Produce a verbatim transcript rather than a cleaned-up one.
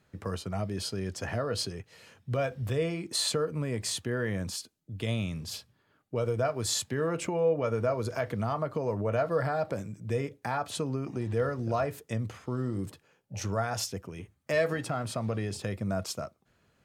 person. Obviously, it's a heresy. But they certainly experienced gains, whether that was spiritual, whether that was economical, or whatever happened. They absolutely, their life improved drastically every time somebody has taken that step.